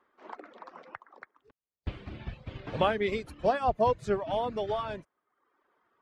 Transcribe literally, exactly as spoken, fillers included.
The Miami Heat's playoff hopes are on the line.